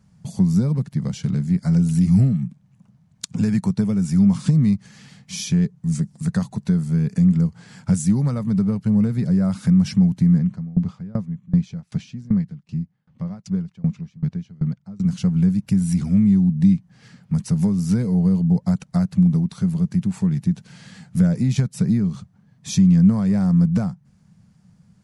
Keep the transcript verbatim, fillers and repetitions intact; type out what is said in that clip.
חוזר בכתיבה של לוי על הזיהום. לוי כותב על הזיהום הכימי, ש... ו... וכך כותב אנגלר. הזיהום עליו מדבר פרימו לוי היה אכן משמעותי מאין כמוהו בחייו, מפני שהפשיזם האיטלקי פרץ ב-אלף תשע מאות שלושים ותשע, ומאז נחשב לוי כזיהום יהודי. מצבו זה עורר בו עת עת מודעות חברתית ופוליטית, והאיש הצעיר שעניינו היה המדע,